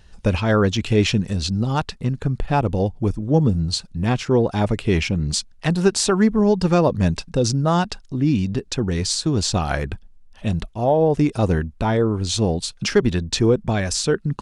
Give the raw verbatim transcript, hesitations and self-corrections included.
that higher education is not incompatible with woman's natural avocations, and that cerebral development does not lead to race suicide, and all the other dire results attributed to it by a certain